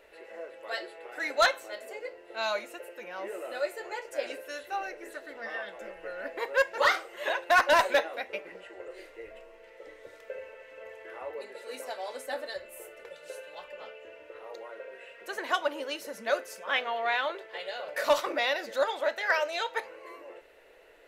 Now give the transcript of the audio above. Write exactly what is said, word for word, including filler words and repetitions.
What? Pre what? Meditated? Oh, you said something else. No, I said meditated. You said, it's not like you said premarital. What? I mean, the police have all this evidence. Just lock him up. It doesn't help when he leaves his notes lying all around. I know. God, man, his journal's right there out in the open.